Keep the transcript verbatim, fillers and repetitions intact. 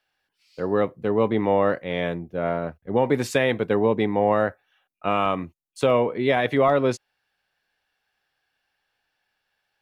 there will there will be more, and uh, it won't be the same, but there will be more. Um, so yeah, if you are listening.